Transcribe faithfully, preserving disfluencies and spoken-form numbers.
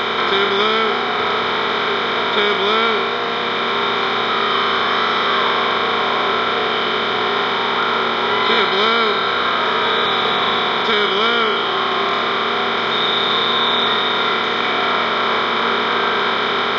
Two blue. Two blue. Two blue. Two blue.